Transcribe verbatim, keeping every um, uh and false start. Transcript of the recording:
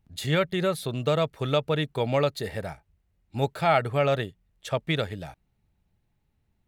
ଝିଅଟିର ସୁନ୍ଦର ଫୁଲପରି କୋମଳ ଚେହେରା, ମୁଖା ଆଢ଼ୁଆଳରେ ଛପିରହିଲା ।